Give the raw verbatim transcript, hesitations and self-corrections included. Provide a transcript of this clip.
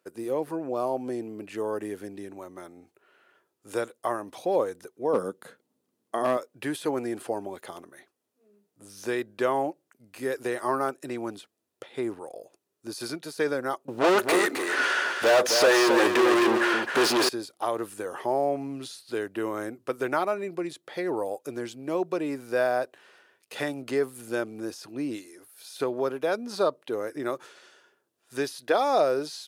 the overwhelming majority of Indian women that are employed, that work, are, do so in the informal economy. They don't get, they aren't on anyone's payroll. This isn't to say they're not working. That's, That's saying they're doing businesses out of their homes. They're doing, but they're not on anybody's payroll, and there's nobody that can give them this leave. So what it ends up doing, you know, this does